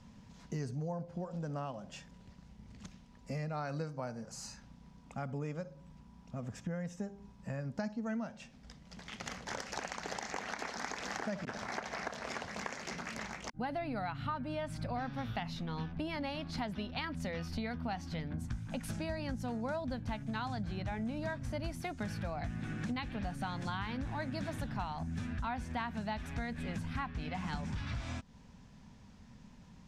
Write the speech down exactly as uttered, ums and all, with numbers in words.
is more important than knowledge. And I live by this. I believe it. I've experienced it. And thank you very much. Thank you. Whether you're a hobbyist or a professional, B and H has the answers to your questions. Experience a world of technology at our New York City Superstore. Connect with us online or give us a call. Our staff of experts is happy to help.